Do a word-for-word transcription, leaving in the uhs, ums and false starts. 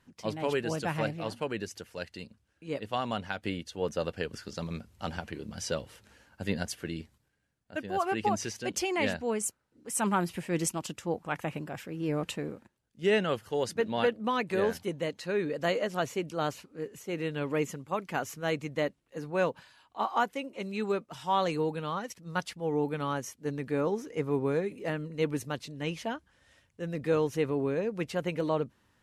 teenage I was probably boy just deflect- behaviour. I was probably just deflecting. Yep. If I'm unhappy towards other people, it's because I'm unhappy with myself. I think that's pretty. I but think boy, that's pretty but boy, consistent. But teenage yeah. boys sometimes prefer just not to talk. Like they can go for a year or two. Yeah, no, of course. But, but, my, but my girls yeah. did that too. They, as I said last, said in a recent podcast, they did that as well. I, I think, and you were highly organised, much more organised than the girls ever were. Um, Ned was much neater than the girls ever were, which I think a lot of